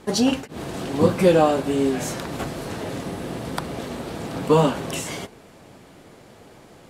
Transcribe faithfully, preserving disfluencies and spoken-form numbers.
Look at all these books.